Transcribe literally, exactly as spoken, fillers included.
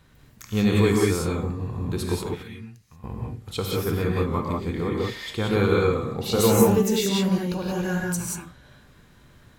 E nevoie să descoperim această femeie bărbat interior și chiar oferă... Și să aveți și oamenii toleranța.